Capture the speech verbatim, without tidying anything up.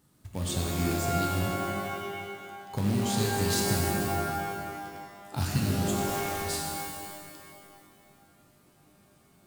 responsabilidad del niño como un ser distante, ajeno a nuestros padres.